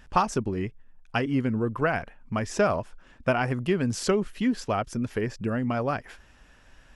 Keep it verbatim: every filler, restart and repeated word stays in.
Possibly, I even regret, myself, that I have given so few slaps in the face during my life.